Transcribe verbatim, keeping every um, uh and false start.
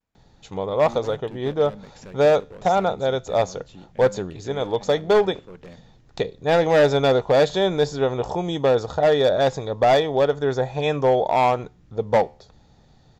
Shmuel halacha is like Rabbi Yehuda, the Tana that it's aser. What's the reason? It looks like building. Okay, now the Gemara has another question. This is Rav Nechumi bar Zechariah asking Abaye, what if there's a handle on the boat?